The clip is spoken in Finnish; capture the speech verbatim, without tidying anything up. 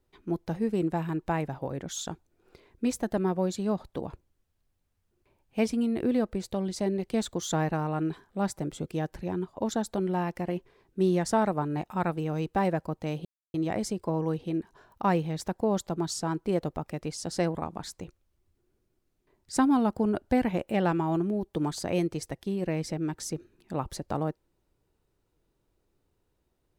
mutta hyvin vähän päivähoidossa. Mistä tämä voisi johtua? Helsingin yliopistollisen keskussairaalan lastenpsykiatrian osaston lääkäri Miia Sarvanne arvioi päiväkoteihin ja esikouluihin aiheesta koostamassaan tietopaketissa seuraavasti. Samalla kun perhe-elämä on muuttumassa entistä kiireisemmäksi, lapset aloittavat